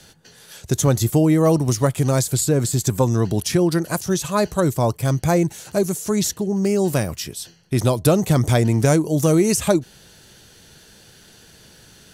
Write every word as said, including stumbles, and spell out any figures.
The twenty-four-year-old was recognised for services to vulnerable children after his high-profile campaign over free school meal vouchers. He's not done campaigning though, although he is hopeful